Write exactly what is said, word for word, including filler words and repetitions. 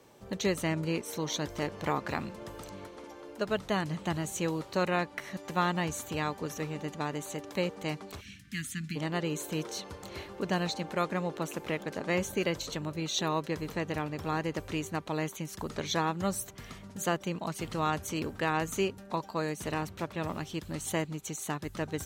na čijoj zemlji slušate program. Dobar dan, danas je utorak, dvanaesti avgust dve hiljade dvadeset pete. Ja sam Biljana Ristić. U današnjem programu posle pregleda vesti reći ćemo više o objavi federalne vlade da prizna palestinsku državnost, zatim o situaciji u Gazi, o kojoj se raspravljalo na hitnoj sednici Saveta